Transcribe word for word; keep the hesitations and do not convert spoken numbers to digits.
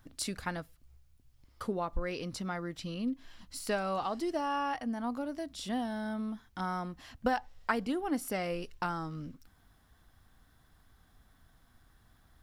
to kind of cooperate into my routine. So I'll do that, and then I'll go to the gym. Um, but I do want to say, um,